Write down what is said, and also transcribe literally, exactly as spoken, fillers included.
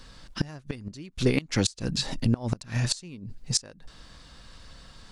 "I have been deeply interested in all that I have seen," he said.